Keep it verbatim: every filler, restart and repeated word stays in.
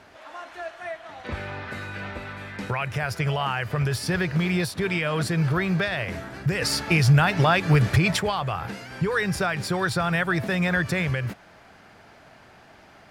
Broadcasting live from the Civic Media Studios in Green Bay, this is Nightlight with Pete Schwaba, your inside source on everything entertainment.